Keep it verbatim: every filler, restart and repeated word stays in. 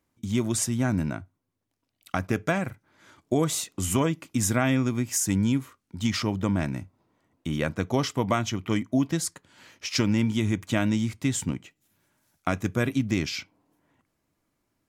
Євусеянина. А тепер ось зойк Ізраїлевих синів дійшов до мене. І я також побачив той утиск, що ним єгиптяни їх тиснуть. А тепер іди ж,